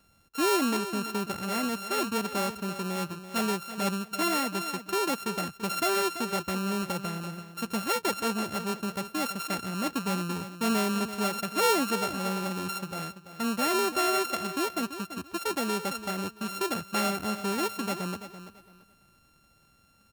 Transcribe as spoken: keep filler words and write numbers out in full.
Wannan mulkin soja a ranar sha biyar ga watan Janairu alif ɗari tara da sittin da shida da sauran shugabannin da dama, ciki har da tsohon abokin tafiyar sa Ahmadu Bello. Yanayin mutuwarsa har yanzu ba a warware shi ba. An gano gawarsa a gefen titi kusa da Legas kwanaki shida bayan an kore shi daga